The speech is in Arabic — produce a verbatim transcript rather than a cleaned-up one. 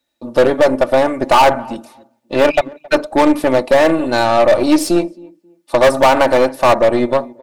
الضريبة انت فاهم بتعدي، غير لما انت تكون في مكان آه، رئيسي، فغصب عنك هتدفع ضريبة.